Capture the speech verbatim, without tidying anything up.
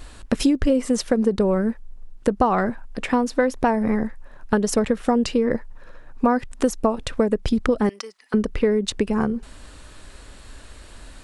A few paces from the door, the bar, a transverse barrier, and a sort of frontier, marked the spot where the people ended and the peerage began.